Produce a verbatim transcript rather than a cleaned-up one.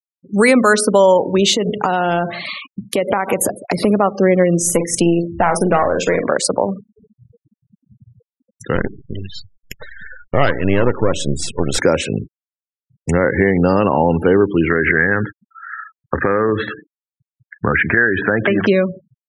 reimbursable. We should uh, get back, it's I think about three hundred sixty thousand dollars reimbursable. Great. All right, any other questions or discussion? All right, hearing none, all in favor, please raise your hand. Opposed? Motion carries. Thank you. Thank you.